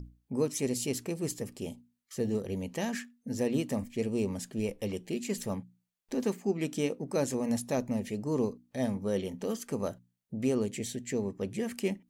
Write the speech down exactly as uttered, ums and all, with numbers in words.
Год Всероссийской выставки в саду Эрмитаж, залитом впервые в Москве электричеством, кто-то в публике, указывая на статную фигуру М В Лентовского в белой чесучевой поддевке,